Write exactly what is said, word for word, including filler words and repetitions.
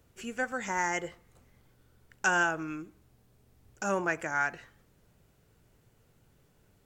if you've ever had, um, oh my God.